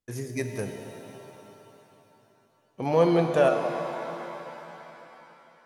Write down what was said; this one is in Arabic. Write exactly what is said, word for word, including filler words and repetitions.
لذيذ جدًا. المهم أنت